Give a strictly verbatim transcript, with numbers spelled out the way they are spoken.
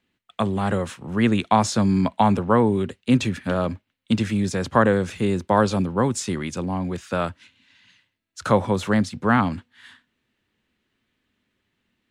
a lot of really awesome on the road interv- uh, interviews as part of his Bars on the Road series, along with uh, his co-host Ramsey Brown.